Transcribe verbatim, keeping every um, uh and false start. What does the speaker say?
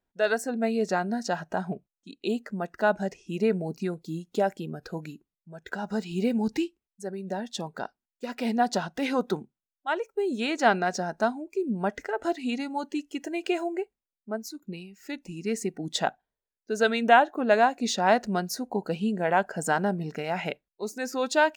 दरअसल मैं ये जानना चाहता हूँ कि एक मटका भर हीरे मोतियों की क्या कीमत होगी। मटका भर हीरे मोती? जमींदार चौंका। क्या कहना चाहते हो तुम? मालिक, मैं ये जानना चाहता हूँ कि मटका भर हीरे मोती कितने के होंगे? मनसुख ने फिर धीरे से पूछा। तो जमींदार को लगा कि शायद मनसुख को कहीं गड़ा खजाना मिल गया है। उसने सोचा